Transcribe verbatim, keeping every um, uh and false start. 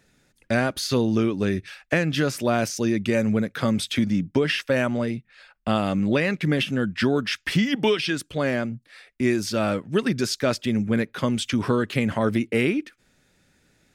Absolutely. And just lastly, again, when it comes to the Bush family, um, Land Commissioner George P. Bush's plan is uh, really disgusting when it comes to Hurricane Harvey aid.